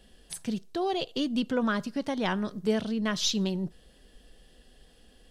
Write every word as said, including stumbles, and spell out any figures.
scrittore e diplomatico italiano del Rinascimento.